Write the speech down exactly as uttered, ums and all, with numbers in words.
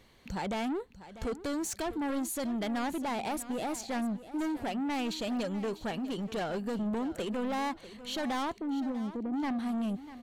thỏa đáng. Thủ tướng Scott Morrison đã nói với đài ét bê ét rằng ngân khoản này sẽ nhận được khoản viện trợ gần bốn tỷ đô la, sau đó tăng dần cho đến năm hai nghìn